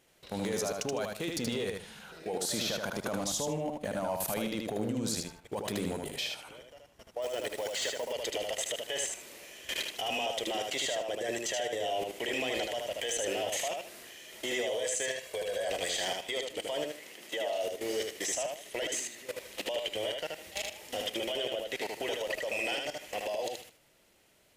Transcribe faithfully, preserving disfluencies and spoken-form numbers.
Ongeza hatua K T D A kuwahusisha katika masomo yanayowafaidi kwa ujuzi wa kilimo biashara. Kwanza ni kuhakikisha kwamba tunatafuta pesa ama tunahakikisha majani chai ya mkulima inapata pesa inayofaa ili waweze kuendelea na maisha yao. Hiyo tumefanya ya reserve place ambao tumeweka na tumefanya kwa kule kwa Munanga ambao